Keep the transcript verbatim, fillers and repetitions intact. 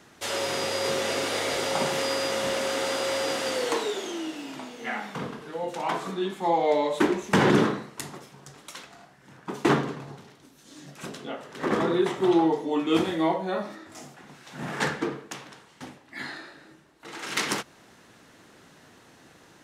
Ja, det var forresten lige for støvsugeren. Ja, jeg har lige skulle rulle ledningen op her.